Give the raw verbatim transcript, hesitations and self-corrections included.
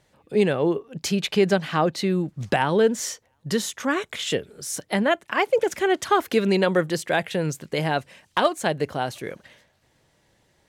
you know, teach kids on how to balance distractions. And that I think that's kind of tough given the number of distractions that they have outside the classroom.